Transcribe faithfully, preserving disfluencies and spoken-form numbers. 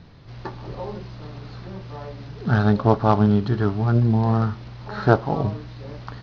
I think we'll probably need to do one more triple.